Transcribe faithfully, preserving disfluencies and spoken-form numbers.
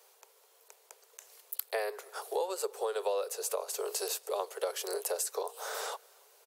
And what was the point of all that testosterone um, production in the testicle?